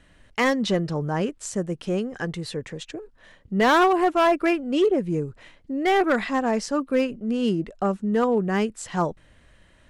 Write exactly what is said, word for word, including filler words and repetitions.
And, gentle knight, said the king unto Sir Tristram, now have I great need of you. Never had I so great need of no knight's help.